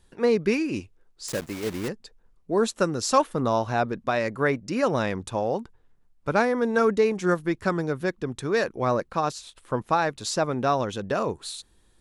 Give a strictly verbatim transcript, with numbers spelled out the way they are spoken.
"It may be," said the idiot. "Worse than the sulfonal habit by a great deal, I am told. But I am in no danger of becoming a victim to it while it costs from five to seven dollars a dose."